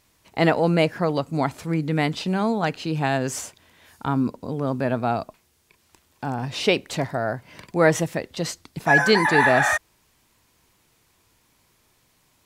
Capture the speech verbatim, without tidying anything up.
And it will make her look more three-dimensional, like she has um, a little bit of a uh, shape to her. Whereas if it just, if I didn't do this,